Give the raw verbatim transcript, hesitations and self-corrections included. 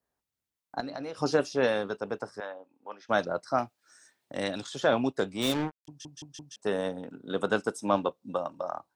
אני, אני חושב ש... ואתה בטח, בוא נשמע את דעתך, אני חושב שהיום מותגים לבדל את עצמם ב... ב... ב...